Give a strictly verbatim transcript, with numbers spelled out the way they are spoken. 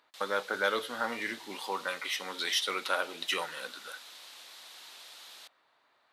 مادر پدراتون همینجوری گول خوردن که شما زشتا رو تحویل جامعه دادن.